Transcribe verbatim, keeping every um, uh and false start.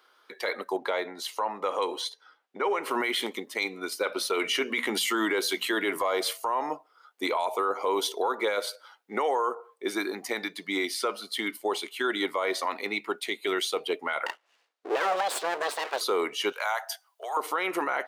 Technical guidance from the host. No information contained in this episode should be construed as security advice from the author, host, or guest, nor is it intended to be a substitute for security advice on any particular subject matter. No listener of this episode should act or refrain from acting